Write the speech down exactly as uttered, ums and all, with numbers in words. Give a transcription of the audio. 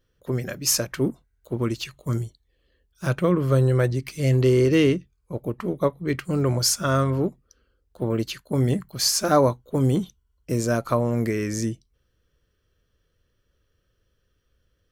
kkumi na bisatu ku buli kikumi. Ate oluvannyuma gikendeere okutuuka ku bitundu musanvu ku buli kikumi ku ssaawa kkumi ez'akawungeezi.